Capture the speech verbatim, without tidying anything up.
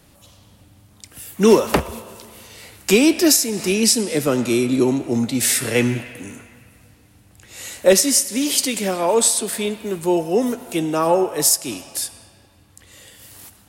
Nur geht es in diesem Evangelium um die Fremden. Es ist wichtig herauszufinden, worum genau es geht.